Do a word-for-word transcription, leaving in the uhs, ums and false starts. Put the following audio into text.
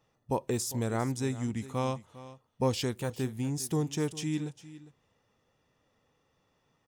با اسم رمز یوریکا با شرکت وینستون چرچیل